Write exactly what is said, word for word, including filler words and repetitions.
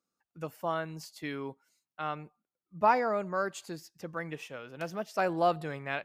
the funds to um, buy our own merch to to bring to shows. And as much as I love doing that,